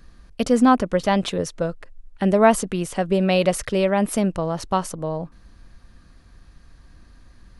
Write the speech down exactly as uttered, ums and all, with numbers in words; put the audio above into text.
It is not a pretentious book, and the recipes have been made as clear and simple as possible.